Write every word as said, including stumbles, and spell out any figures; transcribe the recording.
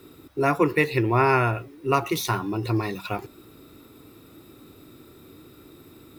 แล้วคุณเพชรเห็นว่ารอบที่สามมันทำไมเหรอครับ